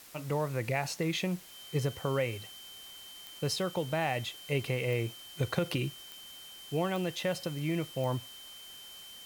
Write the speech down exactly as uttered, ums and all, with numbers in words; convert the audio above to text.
front door of the gas station is a parade. The circle badge, aka the cookie, worn on the chest of the uniform,